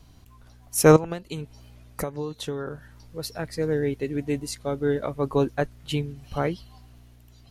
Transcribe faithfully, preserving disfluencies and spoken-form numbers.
Settlement in Caboolture was accelerated with the discovery of gold at Gympie.